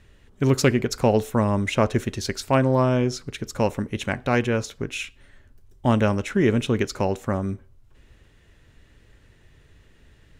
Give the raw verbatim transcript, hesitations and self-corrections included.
It looks like it gets called from S H A two fifty-six finalize, which gets called from H M A C digest, which on down the tree eventually gets called from